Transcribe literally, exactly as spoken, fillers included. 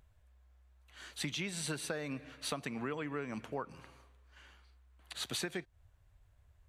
See, Jesus is saying something really, really important. Specific